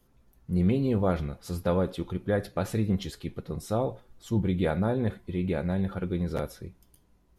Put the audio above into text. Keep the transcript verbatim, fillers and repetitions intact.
Не менее важно создавать и укреплять посреднический потенциал субрегиональных и региональных организаций.